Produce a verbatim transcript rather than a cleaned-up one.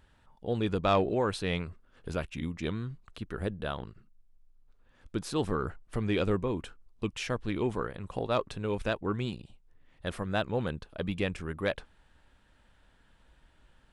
only the bow oar saying, "Is that you, Jim? Keep your head down." But Silver, from the other boat, looked sharply over and called out to know if that were me, and from that moment I began to regret.